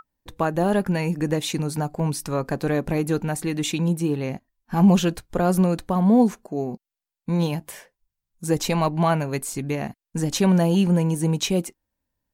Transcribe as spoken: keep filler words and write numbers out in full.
Подарок на их годовщину знакомства, которая пройдет на следующей неделе. А может, празднуют помолвку? Нет. Зачем обманывать себя? Зачем наивно не замечать